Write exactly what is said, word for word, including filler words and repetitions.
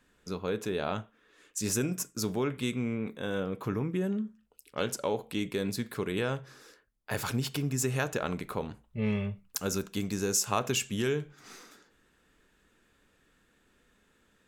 Also heute, ja. Sie sind sowohl gegen äh, Kolumbien als auch gegen Südkorea einfach nicht gegen diese Härte angekommen. Mhm. Also gegen dieses harte Spiel.